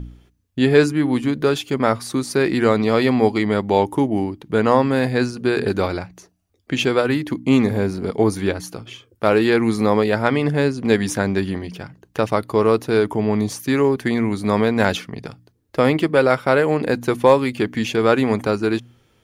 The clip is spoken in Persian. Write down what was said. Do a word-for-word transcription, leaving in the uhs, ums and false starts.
یه حزبی وجود داشت که مخصوص ایرانی‌های مقیم باکو بود به نام حزب عدالت. پیشوری تو این حزب عضویت داشت. برای روزنامه همین حزب نویسندگی میکرد. تفکرات کمونیستی رو تو این روزنامه نشر میداد. تا اینکه بالاخره اون اتفاقی که پیشوری منتظرش